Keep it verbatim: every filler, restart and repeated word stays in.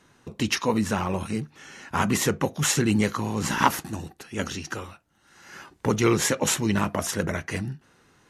tyčkovy zálohy a aby se pokusili někoho zhaftnout, jak říkal. Podělil se o svůj nápad s Lebrakem